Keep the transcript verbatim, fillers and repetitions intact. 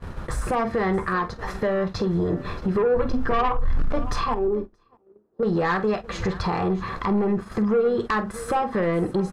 seven add thirteen. You've already got the ten here, the extra ten, and then three add seven is